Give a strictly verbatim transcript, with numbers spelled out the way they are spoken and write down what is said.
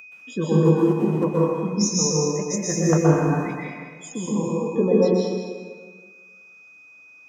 Ce robot utilise son extérieur à manger, souvent automatique.